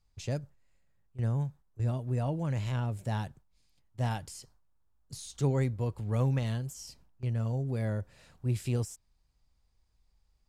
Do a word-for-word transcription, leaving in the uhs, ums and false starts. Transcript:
You know, we all we all want to have that that storybook romance, you know, where we feel